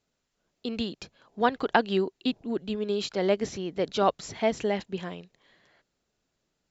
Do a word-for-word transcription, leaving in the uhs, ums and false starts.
Indeed, one could argue it would diminish the legacy that Jobs has left behind.